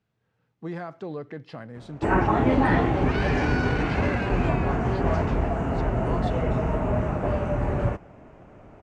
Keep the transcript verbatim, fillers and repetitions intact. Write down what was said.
We have to look at Chinese intentions.